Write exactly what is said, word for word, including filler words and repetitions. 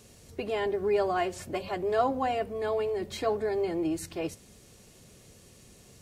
began to realize they had no way of knowing the children in these cases.